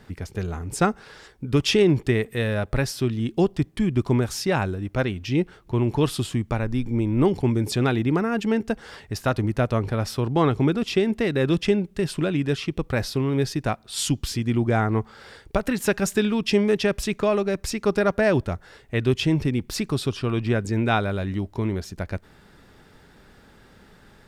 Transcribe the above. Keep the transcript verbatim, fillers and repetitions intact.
di Castellanza, docente eh, presso gli Hautes Études Commerciales di Parigi, con un corso sui paradigmi non convenzionali di management, è stato invitato anche alla Sorbona come docente ed è docente sulla leadership presso l'Università SUPSI di Lugano. Patrizia Castellucci invece è psicologa e psicoterapeuta, è docente di psicosociologia aziendale alla L U C, Università Cattolica.